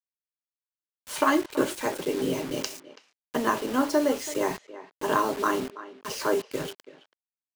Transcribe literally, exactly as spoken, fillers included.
Ffrainc yw'r ffefryn i ennill, yn arinod daleithiau yr Almaen a Lloegr.